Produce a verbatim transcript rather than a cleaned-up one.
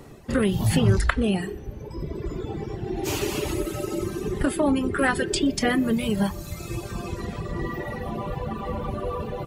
Debris field clear. Performing gravity turn maneuver.